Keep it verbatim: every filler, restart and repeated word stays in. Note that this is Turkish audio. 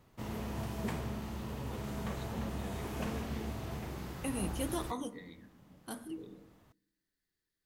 Evet ya da ama